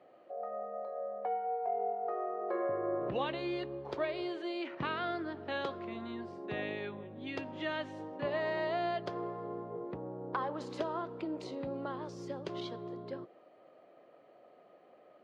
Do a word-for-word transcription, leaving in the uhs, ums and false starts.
What are you crazy? How in the hell can you say what you just said? I was talking to myself, shut the door.